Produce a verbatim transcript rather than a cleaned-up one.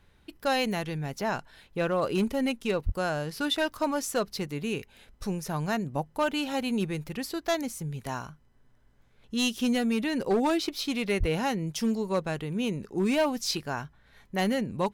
시가의 날을 맞아 여러 인터넷 기업과 소셜 커머스 업체들이 풍성한 먹거리 할인 이벤트를 쏟아냈습니다. 이 기념일은 오월 십칠일에 대한 중국어 발음인 우야오치가 나는 먹